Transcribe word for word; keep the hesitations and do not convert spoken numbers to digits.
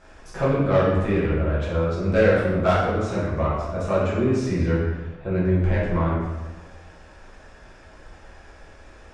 It's Covent Garden Theatre that I chose, and there, from the back of the center box, I saw Julius Caesar and the new pantomime